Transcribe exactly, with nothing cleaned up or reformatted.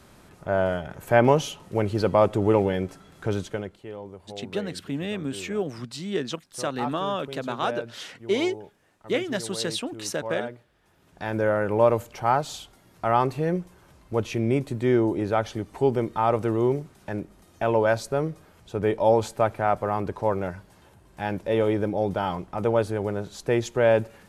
uh, famous when he's about to whirlwind. C'est bien exprimé, monsieur, on vous dit, il y a des gens qui te serrent les mains, camarades, et il y a une association qui s'appelle... And there are a lot of trash around him. What you need to do is actually pull them out of the room and L O S them, so they all stack up around the corner and A O E them all down. Otherwise they're going to stay spread